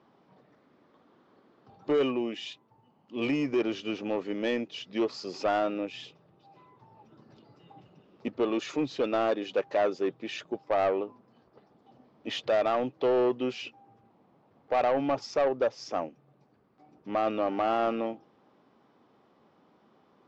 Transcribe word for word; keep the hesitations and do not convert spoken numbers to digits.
pelos líderes dos movimentos diocesanos e pelos funcionários da Casa Episcopal, estarão todos para uma saudação, mano a mano,